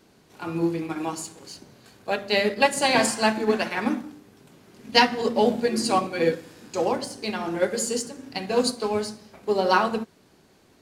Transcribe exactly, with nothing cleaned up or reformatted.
I'm moving my muscles. But uh, let's say I slap you with a hammer. That will open some uh, doors in our nervous system, and those doors will allow the